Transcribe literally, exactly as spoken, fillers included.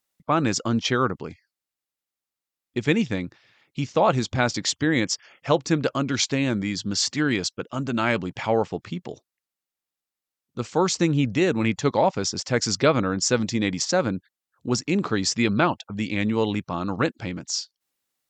Ibanez uncharitably. If anything, he thought his past experience helped him to understand these mysterious but undeniably powerful people. The first thing he did when he took office as Texas governor in seventeen eighty-seven was increase the amount of the annual Lipan rent payments.